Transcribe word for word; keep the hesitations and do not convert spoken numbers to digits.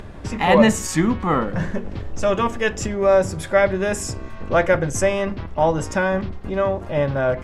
And the super. So don't forget to uh, subscribe to this, like I've been saying all this time, you know, and uh,